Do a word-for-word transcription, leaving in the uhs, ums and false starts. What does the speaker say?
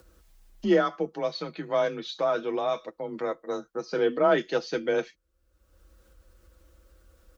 que é a população que vai no estádio lá para comprar, para celebrar, e que a C B F